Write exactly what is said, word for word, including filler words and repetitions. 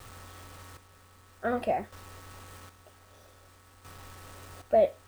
I don't care. But